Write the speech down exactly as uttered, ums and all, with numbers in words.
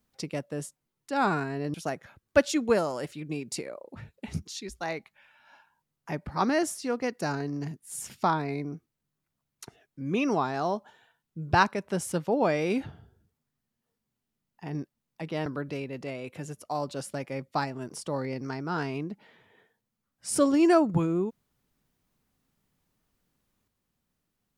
to get this done. And just like, but you will if you need to. And she's like, I promise you'll get done. It's fine. Meanwhile, back at the Savoy, and again, remember day to day because it's all just like a violent story in my mind. Selena Wu